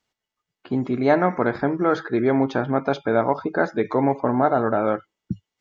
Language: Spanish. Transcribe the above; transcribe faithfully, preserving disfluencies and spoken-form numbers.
Quintiliano, por ejemplo, escribió muchas notas pedagógicas de cómo formar al orador.